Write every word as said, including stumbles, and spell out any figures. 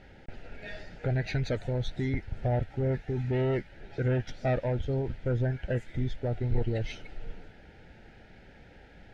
Connections across the Parkway to Bay Ridge are also present at these parking areas.